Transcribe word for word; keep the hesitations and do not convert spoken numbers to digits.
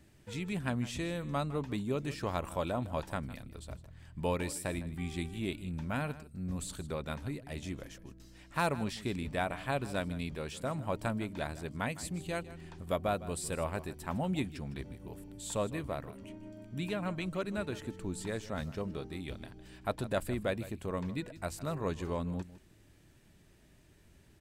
جیبی همیشه من را به یاد شوهر خاله‌ام حاتم می‌اندازد. بارزترین ویژگی این مرد نسخه دادن‌های عجیبش بود. هر مشکلی در هر زمینه‌ای داشتم، حاتم یک لحظه مکث می‌کرد و بعد با صراحت تمام یک جمله می‌گفت، ساده و رک. دیگر هم به این کاری نداشت که توصیه‌اش را انجام داده یا نه. حتی دفعه بعدی که تو را می‌دید اصلاً راجع به آن